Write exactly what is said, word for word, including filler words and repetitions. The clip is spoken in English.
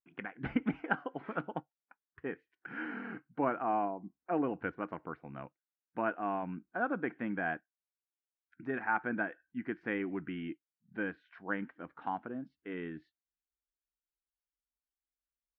and that made me a little pissed. But um, a little pissed. That's on a personal note. But um, another big thing that did happen that you could say would be the strength of confidence is